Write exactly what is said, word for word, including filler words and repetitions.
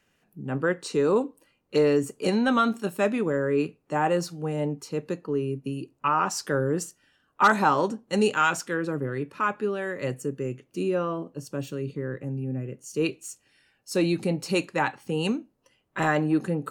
Number two is in the month of February, that is when typically the Oscars are held, and the Oscars are very popular. It's a big deal, especially here in the United States. So you can take that theme and you can